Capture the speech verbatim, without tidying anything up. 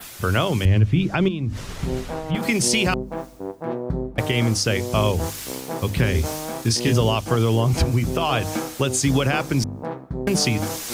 For no, man. If he, I mean, you can see how that game and say, oh, okay, this kid's a lot further along than we thought. Let's see what happens.